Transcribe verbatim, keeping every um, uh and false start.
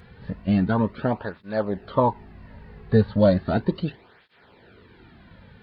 And Donald Trump has never talked this way. So I think he's